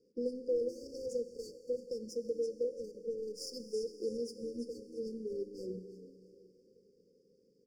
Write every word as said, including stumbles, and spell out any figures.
Linkola has attracted considerable controversy both in his home country and worldwide.